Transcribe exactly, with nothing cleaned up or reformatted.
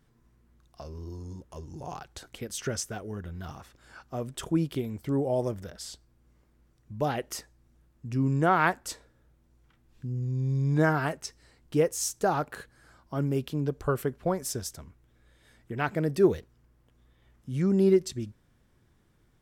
a, a lot, can't stress that word enough, of tweaking through all of this. But do not, not get stuck on making the perfect point system. You're not going to do it. You need it to be